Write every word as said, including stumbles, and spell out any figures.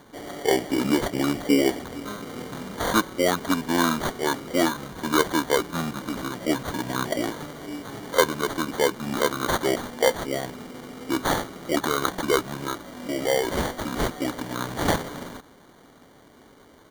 of the yes Marine Corps. This point is very important to the efforts I do because it's important to the Marine Corps. Having the efforts I do, having a stealth platform that's organic to that unit will allow us to support the Marine Corps.